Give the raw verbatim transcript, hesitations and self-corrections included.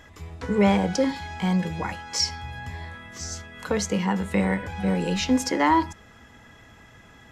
red, and white. Of course, they have var variations to that.